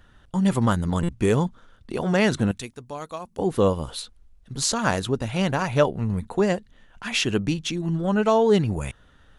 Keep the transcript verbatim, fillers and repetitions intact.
Oh, never mind the money, Bill. The old man's going to take the bark off both of us. And besides, with the hand I helped when we quit, I should have beat you and won it all anyway.